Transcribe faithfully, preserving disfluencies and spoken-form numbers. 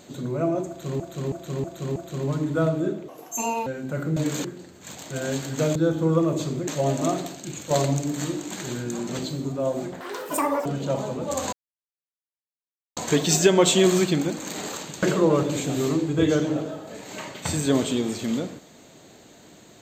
Turnuvaya aldık. Turnuva, turnuva, turnuva, turnuva, turnuva güzeldi. Ee, takım girdik. Ee, güzelce sorudan açıldık. Puanla üç puanımızı e, maçımızı da aldık. üç haftalık. Peki sizce maçın yıldızı kimdi? Tekrar olarak düşünüyorum. Bir de geldim. Sizce maçın yıldızı kimdi?